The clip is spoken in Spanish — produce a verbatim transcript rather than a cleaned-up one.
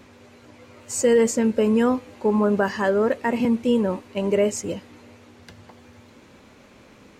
Se desempeñó como embajador argentino en Grecia.